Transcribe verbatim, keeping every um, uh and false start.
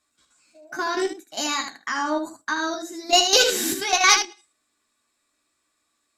Kommt er auch aus Lemberg?